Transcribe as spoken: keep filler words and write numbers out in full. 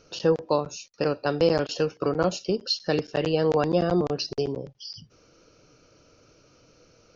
El seu cos, però també els seus pronòstics, que li farien guanyar molts diners.